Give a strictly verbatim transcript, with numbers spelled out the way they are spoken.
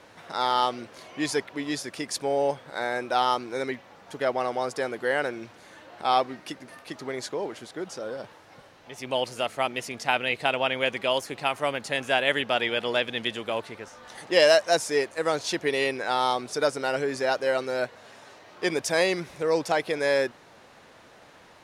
Um, used the, we used the kicks more, and, um, and then we took our one-on-ones down the ground, and uh, we kicked, kicked a winning score, which was good, so yeah. Missing Walters up front, missing Taberner, kind of wondering where the goals could come from. It turns out everybody, we had eleven individual goal kickers. Yeah, that, that's it. Everyone's chipping in, um, so it doesn't matter who's out there on the in the team. They're all taking their